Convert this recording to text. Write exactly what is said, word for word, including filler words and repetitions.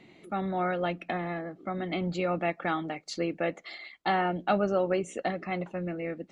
from more like uh, from an N G O background actually, but um, I was always uh, kind of familiar with